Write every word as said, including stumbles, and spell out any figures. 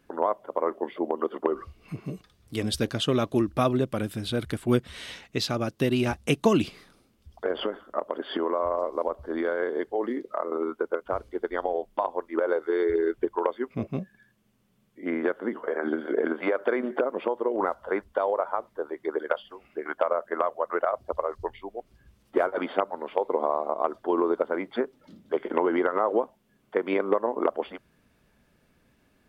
no apta para el consumo en nuestro pueblo. Uh-huh. Y en este caso la culpable parece ser que fue esa bacteria E. coli. Eso es, apareció la, la bacteria E. coli al detectar que teníamos bajos niveles de, de cloración. Uh-huh. Y ya te digo, el, el día treinta, nosotros, unas treinta horas antes de que Delegación decretara que el agua no era apta para el consumo, ya le avisamos nosotros a, al pueblo de Casariche de que no bebieran agua, temiéndonos la posible